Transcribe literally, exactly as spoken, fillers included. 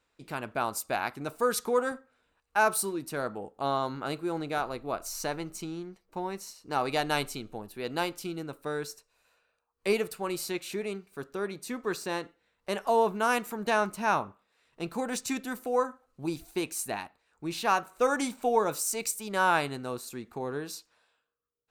he kind of bounced back. In the first quarter, absolutely terrible. Um, I think we only got like, what, seventeen points? No, we got nineteen points. We had nineteen in the first, eight of twenty-six shooting for thirty-two percent, and zero of nine from downtown. In quarters two through four, we fixed that. We shot thirty-four of sixty-nine in those three quarters.